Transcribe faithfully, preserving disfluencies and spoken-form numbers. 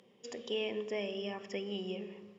again day after year.